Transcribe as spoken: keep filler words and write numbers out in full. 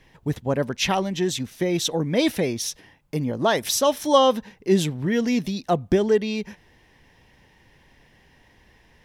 with whatever challenges you face or may face in your life. Self-love is really the ability